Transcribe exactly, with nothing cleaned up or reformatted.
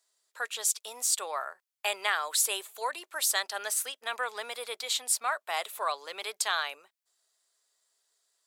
Purchased in-store. And now save forty percent on the Sleep Number limited edition smart bed for a limited time.